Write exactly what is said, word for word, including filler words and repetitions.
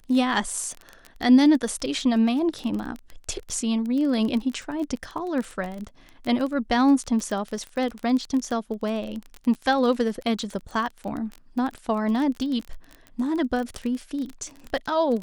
Yes. And then at the station a man came up, tipsy and reeling, and he tried to collar Fred, then overbalanced himself as Fred wrenched himself away and fell over the edge of the platform. Not far, not deep, not above three feet. But oh,